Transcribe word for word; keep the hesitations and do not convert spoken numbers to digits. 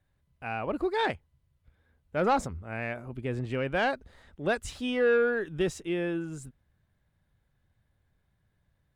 Uh, what a cool guy. That was awesome. I hope you guys enjoyed that. Let's hear, this is